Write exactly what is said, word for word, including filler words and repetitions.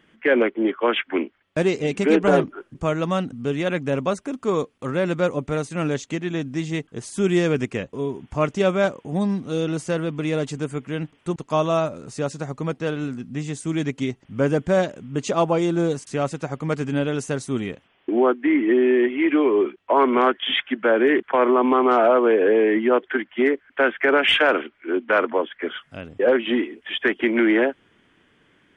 gelek nîqaş bûn. Erê Keke İbrahim Parleman biryarek derbas kir ku rê li ber operasyona leşkerî lê dijî Sûriye ve dike. Partiya ve hûn li ser ve biryara çi difikirin tu qala siyaseta hikûmetê dijî Sûriye dikî B D P bi çi abayî li siyaseta hikûmetê dinere li ser Sûriye? Wadî hîro ana çişkî berê parlemana ew ya Tirkiye tezkera şer derbas kir. Ev jî tiştekî nû ye.